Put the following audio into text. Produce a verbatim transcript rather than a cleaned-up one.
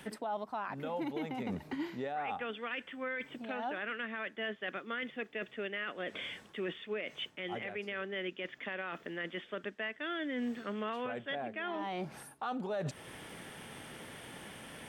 twelve o'clock. No blinking. Yeah. It goes right to where it's supposed yep. to. I don't know how it does that, but mine's hooked up to an outlet, to a switch, and every you. now and then it gets cut off, and I just flip it back on, and I'm all right set back. to go. Nice. I'm glad